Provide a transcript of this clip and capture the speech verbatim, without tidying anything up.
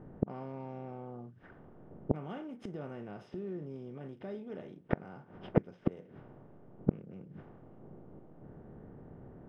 あー、まあ、毎日ではないな、週に、まあ、にかいぐらいかな、聞くとして。うんうん。